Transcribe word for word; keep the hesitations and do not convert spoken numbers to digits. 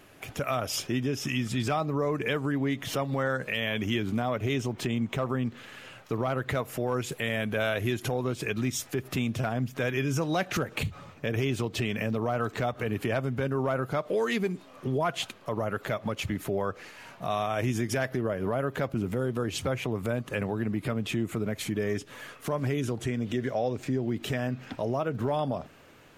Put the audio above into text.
to us. He just he's, he's on the road every week somewhere, and he is now at Hazeltine covering the Ryder Cup for us, and uh, he has told us at least fifteen times that it is electric at Hazeltine and the Ryder Cup. And if you haven't been to a Ryder Cup or even watched a Ryder Cup much before, uh, he's exactly right. The Ryder Cup is a very, very special event, and we're going to be coming to you for the next few days from Hazeltine and give you all the feel we can. A lot of drama